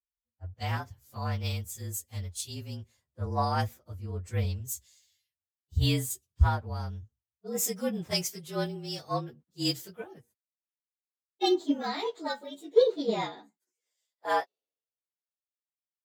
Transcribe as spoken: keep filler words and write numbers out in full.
about finances and achieving the life of your dreams, here's part one. Melissa Gooden, thanks for joining me on Geared for Growth. Thank you, Mike. Lovely to be here. Uh,